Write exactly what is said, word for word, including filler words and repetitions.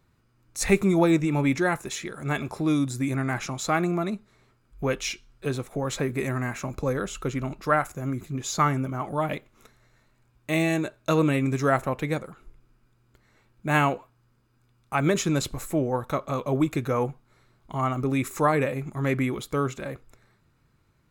taking away the M L B draft this year. And that includes the international signing money, which is, of course, how you get international players, because you don't draft them, you can just sign them outright, and eliminating the draft altogether. Now, I mentioned this before, a week ago, on, I believe, Friday, or maybe it was Thursday.